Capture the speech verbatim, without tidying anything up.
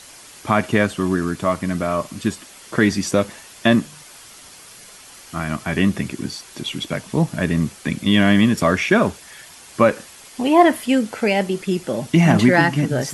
podcast where we were talking about just crazy stuff, and I don't, I didn't think it was disrespectful. I didn't think, you know what I mean? It's our show, but we had a few crabby people yeah, interact with us.